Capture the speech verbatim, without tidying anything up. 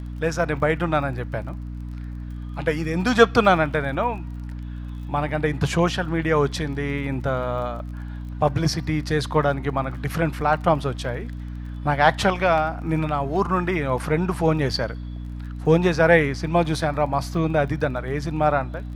లేదు సార్ నేను బయట ఉన్నానని చెప్పాను. అంటే ఇది ఎందుకు చెప్తున్నానంటే, నేను మనకంటే ఇంత సోషల్ మీడియా వచ్చింది, ఇంత పబ్లిసిటీ చేసుకోవడానికి మనకు డిఫరెంట్ ప్లాట్ఫామ్స్ వచ్చాయి. నాకు యాక్చువల్గా నిన్న నా ఊరు నుండి ఒక ఫ్రెండ్ ఫోన్ చేశారు. ఫోన్ చేశారే సినిమా చూశాను రా మస్తు ఉంది అది ఇది అన్నారు. ఏ సినిమా రా అంటే